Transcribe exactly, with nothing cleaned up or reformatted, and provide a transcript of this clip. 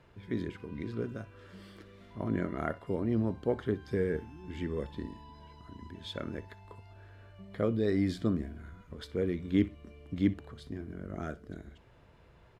fizičkog izgleda. On je onako, on je imao pokrete životinje. On je bio sam nekako, kao da je izlomljena, u stvari gib, gibkost, njena nevjerojatna.